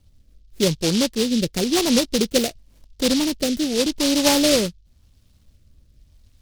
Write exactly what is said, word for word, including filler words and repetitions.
என் பொண்ணுக்கு இந்த கல்யாணமே பிடிக்கல. திருமணத்தன்று ஓடி போயிருவாளோ?